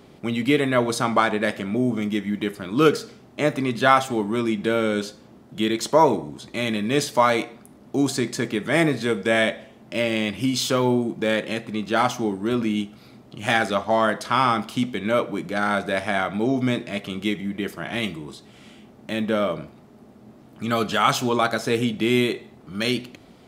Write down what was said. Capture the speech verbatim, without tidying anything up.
when you get in there with somebody that can move and give you different looks, Anthony Joshua really does get exposed. And in this fight, Usyk took advantage of that, and he showed that Anthony Joshua really has a hard time keeping up with guys that have movement and can give you different angles. And, um, you know, Joshua, like I said, he did make